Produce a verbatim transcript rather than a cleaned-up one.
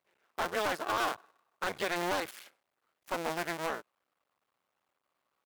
I realized, ah, I'm getting life from the living Word.